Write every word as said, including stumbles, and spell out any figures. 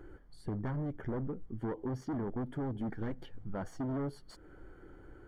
Ce dernier club voit aussi le retour du Grec Vassilios Stoichkos.